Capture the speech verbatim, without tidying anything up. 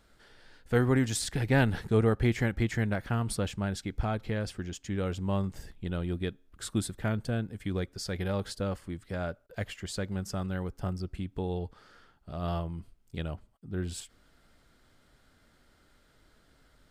If everybody would just, again, go to our Patreon at patreon.com slash Mindscape Podcast for just two dollars a month. You know, you'll get exclusive content. If you like the psychedelic stuff, we've got extra segments on there with tons of people. Um, you know, there's